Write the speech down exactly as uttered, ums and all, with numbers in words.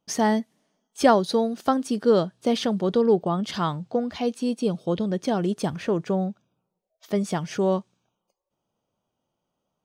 三、教宗方济各在圣伯多禄广场公开接见活动的教理讲授中分享说，